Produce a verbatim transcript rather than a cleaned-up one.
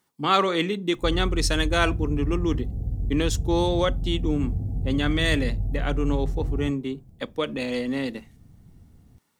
maaro e liɗɗi ko ñamri Sénégal ɓurdi lollude UNESCO watti ɗum e ñamele ɗe aduna o fof rendi e poɗɗe renede.